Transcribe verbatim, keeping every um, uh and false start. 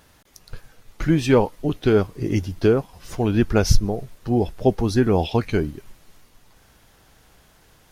Plusieurs auteurs et éditeurs font le déplacement pour proposer leurs recueils.